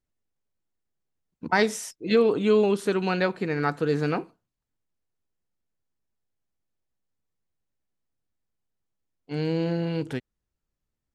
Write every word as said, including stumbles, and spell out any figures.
Mas e o, e o ser humano é o que, né? Natureza, não? Hum, tô-